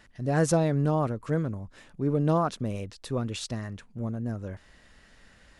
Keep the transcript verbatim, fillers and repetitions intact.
And as I am not a criminal, we were not made to understand one another.